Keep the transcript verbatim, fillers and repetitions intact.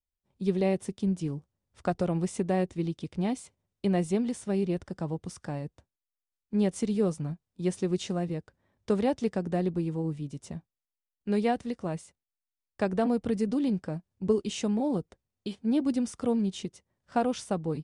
является киндил, в котором восседает великий князь и на земли свои редко кого пускает. Нет, серьезно, если вы человек, то вряд ли когда-либо его увидите. Но я отвлеклась. Когда мой прадедуленька был еще молод, и, не будем скромничать, хорош собой,